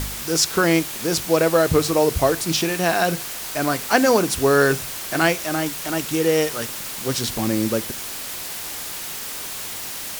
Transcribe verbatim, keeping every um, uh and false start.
this crank, this whatever. I posted all the parts and shit it had, and like I know what it's worth, and I and I and I get it, like, which is funny, like.